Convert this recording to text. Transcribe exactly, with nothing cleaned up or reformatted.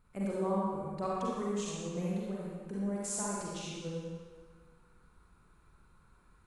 And the longer Doctor Grimshaw remained away, the more excited she grew.